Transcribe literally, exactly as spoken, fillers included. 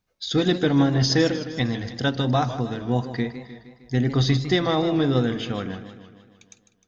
Suele permanecer en el estrato bajo del bosque del ecosistema húmedo del Yola.